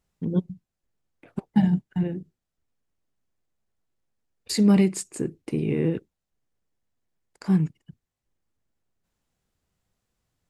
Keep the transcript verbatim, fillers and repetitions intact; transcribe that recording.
うん。わかるわかる。惜しまれつつっていう感じ。